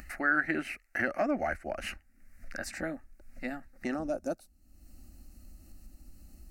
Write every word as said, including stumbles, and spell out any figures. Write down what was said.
where his, his other wife was. That's true. Yeah. You know, that that's